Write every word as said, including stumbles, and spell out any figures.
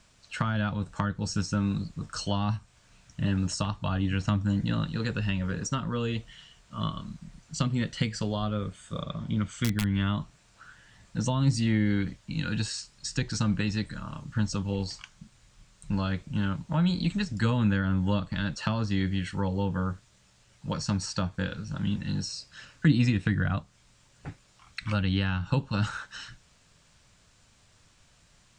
try it out with particle systems, with claw, and with soft bodies or something. You'll you'll get the hang of it. It's not really um, something that takes a lot of uh, you know figuring out. As long as you you know just stick to some basic uh, principles, like you know, well, I mean, you can just go in there and look, and it tells you if you just roll over what some stuff is. I mean, it's pretty easy to figure out. But uh, yeah, hope. Uh,